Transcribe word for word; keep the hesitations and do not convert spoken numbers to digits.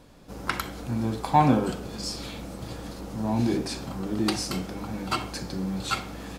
And the corner is around it already, so don't have to do much.